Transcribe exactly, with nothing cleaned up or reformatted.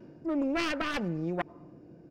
มึงหน้าด้านอย่างนี้วะ